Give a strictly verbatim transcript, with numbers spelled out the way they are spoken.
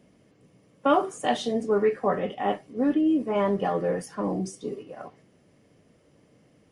Both sessions were recorded at Rudy Van Gelder's home studio.